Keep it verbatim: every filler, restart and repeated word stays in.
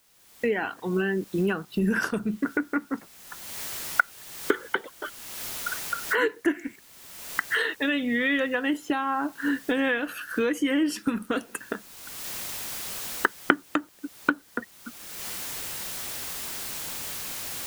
对呀、啊，我们营养均衡。对，那那鱼，人家那虾，那河鲜什么的。